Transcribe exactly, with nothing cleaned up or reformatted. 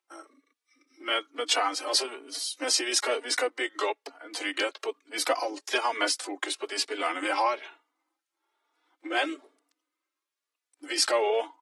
med, med trans, altså, som jeg sier, vi skal, vi skal bygge opp en trygghet på, vi skal alltid ha mest fokus på de spillerne vi har. Men vi skal også